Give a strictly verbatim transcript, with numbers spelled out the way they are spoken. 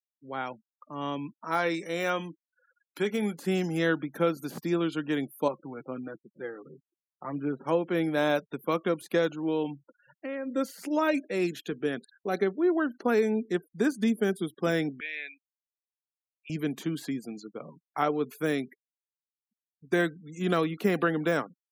Wow. Um, I am picking the team here because the Steelers are getting fucked with unnecessarily. I'm just hoping that the fucked up schedule and the slight age to Ben. Like, if we were playing, if this defense was playing Ben even two seasons ago, I would think they're, you know, you can't bring them down.